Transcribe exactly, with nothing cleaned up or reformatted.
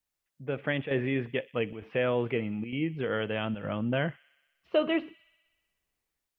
the franchisees get like with sales getting leads, or are they on their own there? So there's